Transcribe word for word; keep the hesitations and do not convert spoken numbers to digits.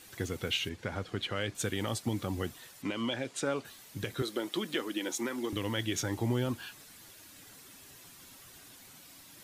következetesség. Tehát, hogyha egyszer én azt mondtam, hogy nem mehetsz el, de közben tudja, hogy én ezt nem gondolom egészen komolyan,